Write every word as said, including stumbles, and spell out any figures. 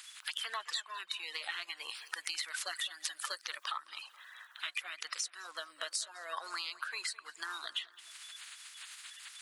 I cannot describe to you the agony that these reflections inflicted upon me. I tried to dispel them, but sorrow only increased with knowledge.